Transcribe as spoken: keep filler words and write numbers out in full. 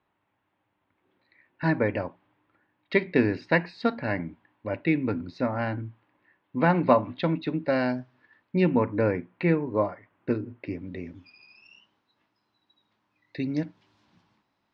Hai bài đọc trích từ sách Xuất Hành và Tin Mừng Gioan vang vọng trong chúng ta như một lời kêu gọi tự kiểm điểm. Thứ nhất,